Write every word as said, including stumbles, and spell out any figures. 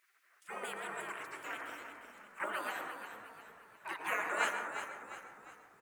พรุ่งนี้เป็นวันราชการนะรู้หรือยังหยุดยาวด้วย